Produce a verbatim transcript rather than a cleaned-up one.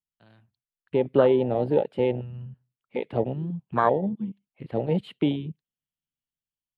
À, gameplay nó dựa trên hệ thống máu, hệ thống hát pê.